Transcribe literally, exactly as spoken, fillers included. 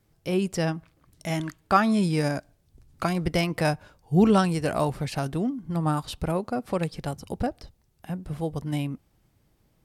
eten. En kan je, je, kan je bedenken hoe lang je erover zou doen, normaal gesproken, voordat je dat op hebt? He, bijvoorbeeld neem